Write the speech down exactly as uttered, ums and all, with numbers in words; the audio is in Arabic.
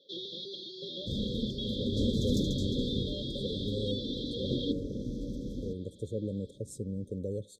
باختصار لما يتحسن ممكن ده يحصل.